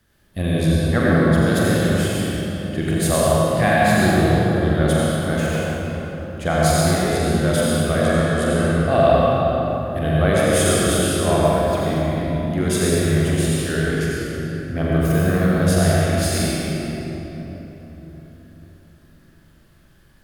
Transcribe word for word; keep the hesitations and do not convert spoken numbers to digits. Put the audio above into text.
and it is in everyone's best interest to consult a tax, legal, or investment professional. Johnson Gate is an investment advisor representative of, and advisory services are offered through U S A Financial Securities, member FINRA S I P C.